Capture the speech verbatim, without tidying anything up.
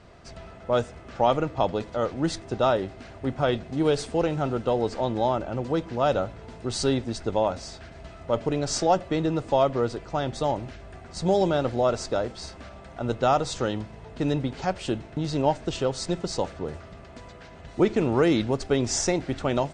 both private and public, are at risk today. We paid U S fourteen hundred dollars online and a week later received this device. By putting a slight bend in the fibre as it clamps on, a small amount of light escapes and the data stream can then be captured using off-the-shelf sniffer software. We can read what's being sent between off